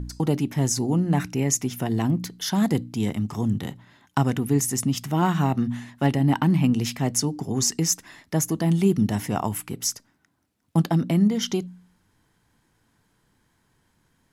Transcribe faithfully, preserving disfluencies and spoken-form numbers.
oder die Person, nach der es dich verlangt, schadet dir im Grunde, aber du willst es nicht wahrhaben, weil deine Anhänglichkeit so groß ist, dass du dein Leben dafür aufgibst. Und am Ende steht